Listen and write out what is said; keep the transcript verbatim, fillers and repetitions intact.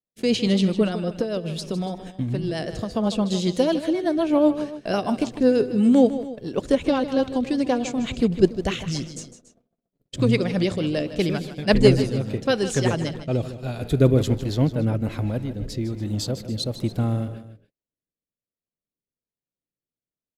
كيفاش ينجم يكون ان موتور جوستومون في الترانسفورماسيون ديجيتال. خلينا نرجعوا ان كيلكو مو وقت اللي نحكيو على الكلاود كومبيوتينغ على شنو نحكيو بالتحديد. شكون فيكم يحب ياخذ الكلمه؟ نبدا تفضل سي عدنان. الوغ تو دابور جو بريزونت انا عدنان حمادي دونك سي او دو لينسوفت. لينسوفت est un